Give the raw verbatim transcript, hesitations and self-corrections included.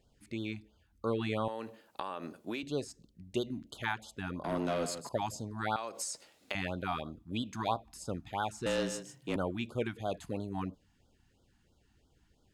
early on. Um, we just didn't catch them on those crossing routes, and um, we dropped some passes. You know, we could have had twenty-one